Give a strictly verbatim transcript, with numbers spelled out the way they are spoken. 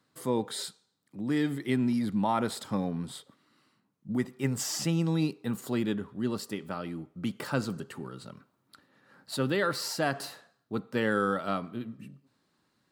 folks live in these modest homes with insanely inflated real estate value because of the tourism. So they are set with their, um,